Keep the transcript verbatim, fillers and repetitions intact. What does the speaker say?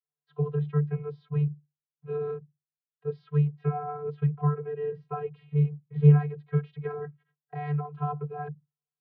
school district and the sweet, the the sweet, uh, the sweet part of it is like he, he and I get to coach together, and on top of that,